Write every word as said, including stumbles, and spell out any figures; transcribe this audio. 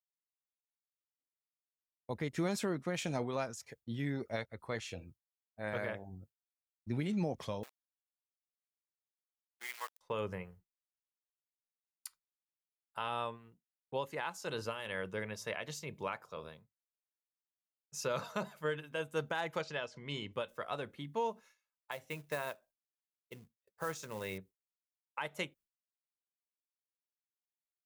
Okay, to answer your question, I will ask you a, a question. Uh, okay. Do we need more clothes? More clothing. Um. Well, if you ask the designer, they're going to say, "I just need black clothing." So for that's a bad question to ask me, but for other people, I think that in, personally, I take